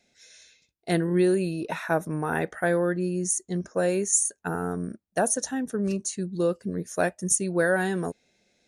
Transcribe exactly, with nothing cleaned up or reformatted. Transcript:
and really have my priorities in place, um, that's a time for me to look and reflect and see where I am